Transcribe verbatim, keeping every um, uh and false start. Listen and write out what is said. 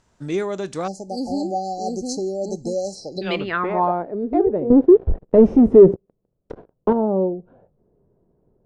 mirror, the dresser, the mm-hmm. armoire, mm-hmm. the chair, the desk, the mini know, armoire, mm-hmm. everything. Mm-hmm. And she says, "Oh,